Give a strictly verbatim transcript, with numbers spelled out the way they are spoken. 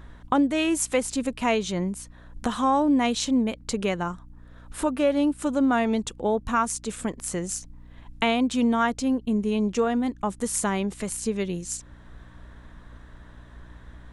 On these festive occasions, the whole nation met together, forgetting for the moment all past differences and uniting in the enjoyment of the same festivities.